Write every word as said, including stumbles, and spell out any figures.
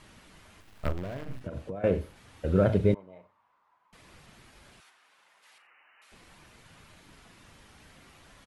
والله طب كويس. طب دلوقتي فين هناك؟